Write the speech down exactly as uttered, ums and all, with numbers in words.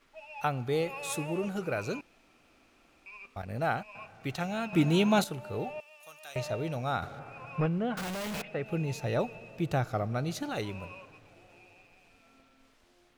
आं बे सुबुरुन होग्राजों मानोना बिथाङा बिनि मासुलखौ घन्टा हिसाबै नङा, मोन्नो हानाय फिथायफोरनि सायाव बिथा खालामनानैसो लायोमोन।